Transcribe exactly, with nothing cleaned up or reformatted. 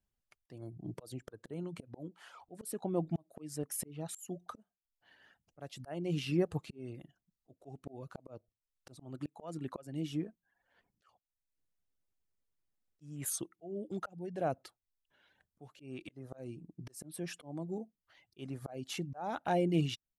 tem um, um pozinho de pré-treino que é bom, ou você come alguma coisa que seja açúcar para te dar energia, porque o corpo acaba transformando glicose, glicose é energia. Isso, ou um carboidrato, porque ele vai descer no seu estômago, ele vai te dar a energia